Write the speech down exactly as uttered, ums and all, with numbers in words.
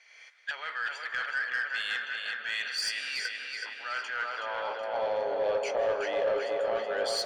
However, the governor intervened and made C. Rajagopalachari of Congress